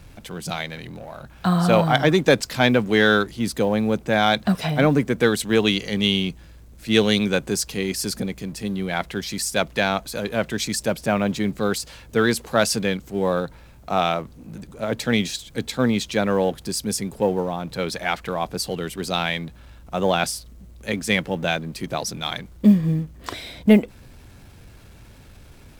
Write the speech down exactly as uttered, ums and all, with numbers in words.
to resign anymore. Uh, so I, I think that's kind of where he's going with that. Okay. I don't think that there's really any feeling that this case is going to continue after she stepped down. Uh, after she steps down on June first, there is precedent for uh, attorneys attorneys general dismissing quo warrantos after office holders resigned. Uh, the last example of that in two thousand nine. Mm-hmm. Now,